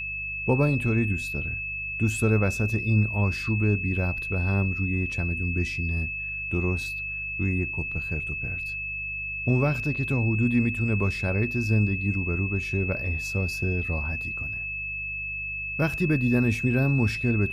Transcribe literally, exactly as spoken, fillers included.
بابا اینطوری دوست داره. دوست داره وسط این آشوب بی ربط به هم روی یه چمدون بشینه، درست روی یه کپ خرت و پرت. اون وقته که تا حدودی میتونه با شرایط زندگی روبرو بشه و احساس راحتی کنه. وقتی به دیدنش میرم مشکل به